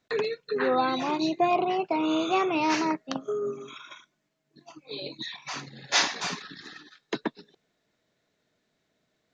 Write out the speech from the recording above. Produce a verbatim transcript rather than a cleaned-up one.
Yo amo a mi perrita y ella me ama a ti.